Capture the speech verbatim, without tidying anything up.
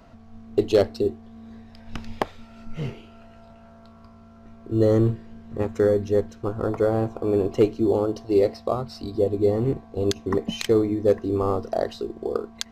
eject it. And then after I eject my hard drive, I'm going to take you on to the Xbox yet again and show you that the mods actually work.